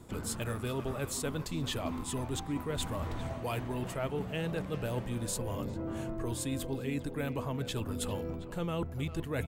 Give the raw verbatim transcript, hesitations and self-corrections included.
and are available at seventeen Shop, Zorbas Greek Restaurant, Wide World Travel, and at LaBelle Beauty Salon. Proceeds will aid the Grand Bahama Children's Home. Come out, meet the director.